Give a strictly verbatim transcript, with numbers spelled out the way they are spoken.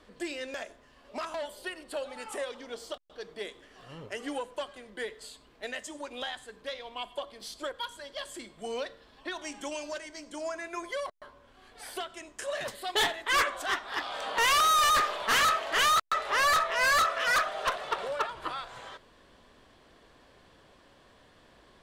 D N A. My whole city told me to tell you to suck a dick. Oh. And you a fucking bitch. And that you wouldn't last a day on my fucking strip. I said, yes, he would. He'll be doing what he be doing in New York. Sucking clips. I'm headed to the top. Boy, I'm hot.